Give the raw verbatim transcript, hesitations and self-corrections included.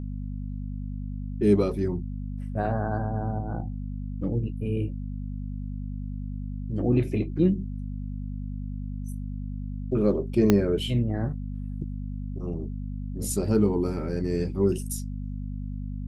ايه بقى فيهم؟ ف نقول ايه؟ نقول الفلبين. غلط، كينيا يا باشا. كينيا. مم. بس حلو والله، يعني حاولت.